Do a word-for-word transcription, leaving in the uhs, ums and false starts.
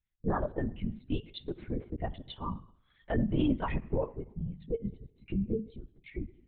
None of them can speak to the proof without a tongue, and these I have brought with me as witnesses to convince you of the truth.